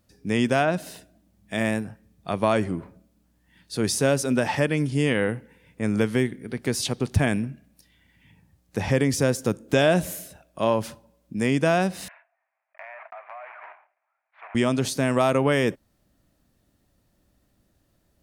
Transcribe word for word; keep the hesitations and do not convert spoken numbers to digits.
Nadab and Abihu. So it says in the heading here in Leviticus chapter ten, the heading says the death of Nadab and Abihu. We understand right away